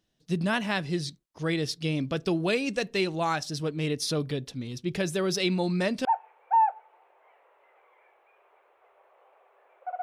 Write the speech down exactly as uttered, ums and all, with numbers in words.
did not have his greatest game, but the way that they lost is what made it so good to me, is because there was a momentum.